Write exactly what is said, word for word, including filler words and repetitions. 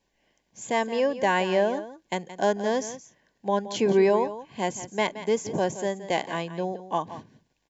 Samuel Dyer and Ernest Monteiro has met this person that I know of.